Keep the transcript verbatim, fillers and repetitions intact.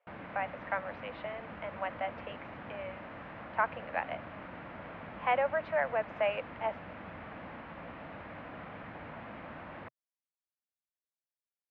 by this conversation, and what that takes is talking about it. Head over to our website, S